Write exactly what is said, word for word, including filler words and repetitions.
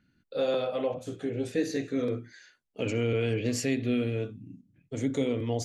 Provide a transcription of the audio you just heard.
Euh, alors, ce que je fais, c'est que je, j'essaie de, vu que mon